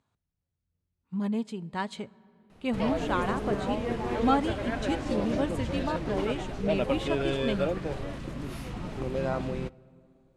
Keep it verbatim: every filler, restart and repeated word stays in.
મને ચિંતા છે કે હું શાળા પછી મારી ઈચ્છિત યુનિવર્સિટીમાં પ્રવેશ મેળવી શકીશ નહીં.